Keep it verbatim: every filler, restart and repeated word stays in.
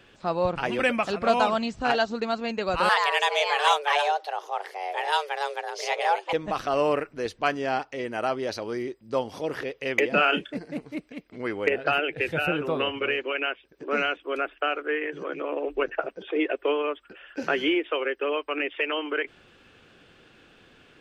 Favor, hay hombre embajador. El protagonista de las últimas veinticuatro horas. Ah, que no era mí, perdón, hay otro, Jorge. Perdón, perdón, perdón. Sí, que era... Embajador de España en Arabia Saudí, don Jorge Evia. ¿Qué tal? Muy buenas. ¿Qué tal? ¿Qué tal? Un hombre, buenas, buenas, buenas tardes. Bueno, buenas, sí, a todos allí, sobre todo con ese nombre.